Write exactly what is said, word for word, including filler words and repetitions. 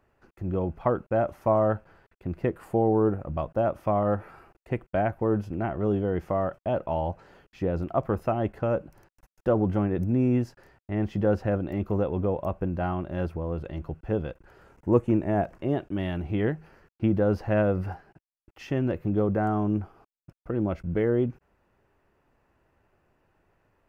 can go apart that far, can kick forward about that far, kick backwards, not really very far at all. She has an upper thigh cut, double jointed knees, and she does have an ankle that will go up and down as well as ankle pivot. Looking at Ant-Man here, he does have chin that can go down pretty much buried.